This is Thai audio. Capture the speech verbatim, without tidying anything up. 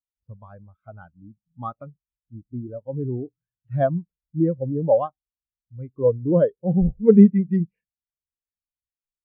สบายมาขนาดนี้มาตั้งกี่ปีแล้วก็ไม่รู้แถมเมียผมยังบอกว่าไม่กลนด้วยโอ้มันดีจริงๆ